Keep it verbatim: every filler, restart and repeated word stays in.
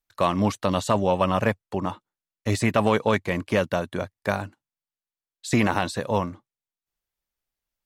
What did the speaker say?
matkaan mustana savuavana reppuna, ei siitä voi oikein kieltäytyäkään. Siinähän se on.